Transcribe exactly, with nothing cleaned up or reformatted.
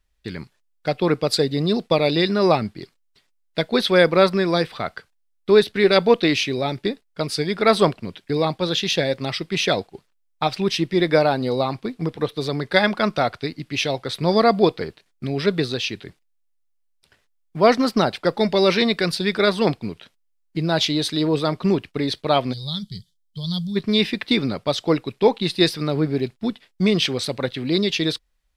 который подсоединил параллельно лампе. Такой своеобразный лайфхак. То есть при работающей лампе концевик разомкнут, и лампа защищает нашу пищалку. А в случае перегорания лампы мы просто замыкаем контакты, и пищалка снова работает, но уже без защиты. Важно знать, в каком положении концевик разомкнут. Иначе, если его замкнуть при исправной лампе, то она будет неэффективна, поскольку ток, естественно, выберет путь меньшего сопротивления через